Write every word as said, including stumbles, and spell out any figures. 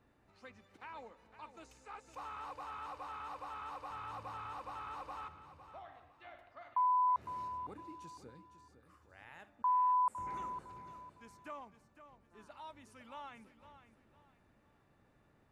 Traded power of the sun. What did he just say? Crab? This dome is obviously lined